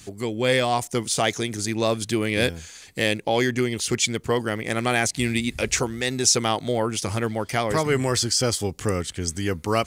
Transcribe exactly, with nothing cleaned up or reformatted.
will go way off the cycling because he loves doing it. Yeah. And all you're doing is switching the programming. And I'm not asking you to eat a tremendous amount more, just one hundred more calories. Probably a more successful approach because the abrupt